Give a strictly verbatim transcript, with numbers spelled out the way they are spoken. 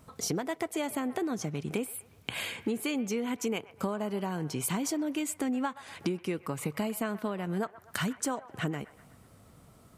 島田克也さんとのおしゃべりです。にせんじゅうはちねんコーラルラウンジ最初のゲストには琉球湖世界遺産フォーラムの会長花井